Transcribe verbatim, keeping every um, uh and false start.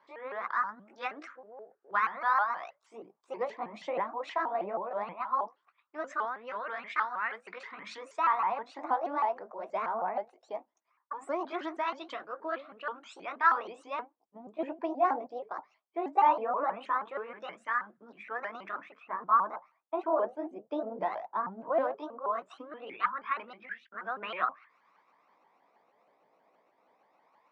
日航沿途玩了几几个城市，然后上了游轮，然后又从游轮上玩了几个城市下来，又去到另外一个国家玩了几天。所以就是在这整个过程中体验到了一些嗯，就是不一样的地方。就是在游轮上就有点像你说的那种是全包的，但是我自己订的，嗯，我有订过青旅，然后它里面就是什么都没有。